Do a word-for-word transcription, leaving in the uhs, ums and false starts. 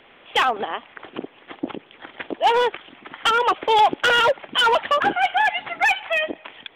Down there. Uh, ow, my foot. Ow! Ow, I can't. Oh my God, it's a rapist!